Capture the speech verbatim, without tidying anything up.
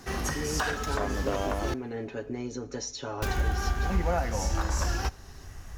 Permanent with nasal discharges.